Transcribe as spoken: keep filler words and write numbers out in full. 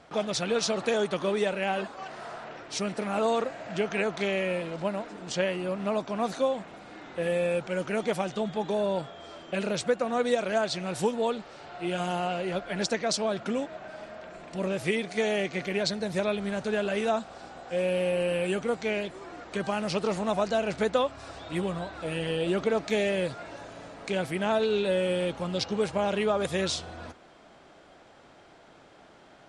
Cuando salió el sorteo y tocó Villarreal, su entrenador, yo creo que, bueno, no sé, yo no lo conozco, eh, pero creo que faltó un poco el respeto no al Villarreal, sino al fútbol y, a, y a, en este caso al club, por decir que, que quería sentenciar la eliminatoria en la ida. Eh, yo creo que, que para nosotros fue una falta de respeto y bueno, eh, yo creo que, que al final eh, cuando escupes para arriba a veces